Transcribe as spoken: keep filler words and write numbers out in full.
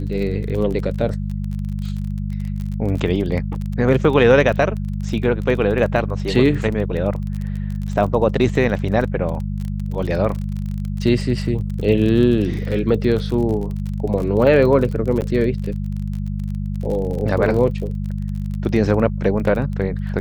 de, en el de Qatar. Increíble. ¿Él fue goleador de Qatar? Sí, creo que fue goleador de Qatar, no sé, sí. El premio de goleador. Estaba un poco triste en la final, pero goleador. Sí, sí, sí. Él, él metió su como nueve goles, creo que metió, ¿viste? O, o fueron ocho. ¿Tú tienes alguna pregunta ahora? Estoy, estoy